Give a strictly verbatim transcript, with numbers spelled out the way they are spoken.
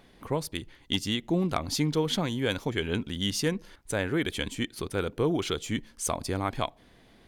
Crosby 以及工党新州上议院候选人李义先在瑞的选区所在的 Burwood 社区扫街拉票。